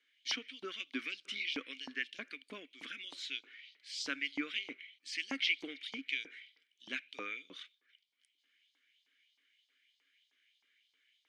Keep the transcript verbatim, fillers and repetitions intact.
Champion d'Europe de voltige en aile delta, comme quoi on peut vraiment se, s'améliorer. C'est là que j'ai compris que la peur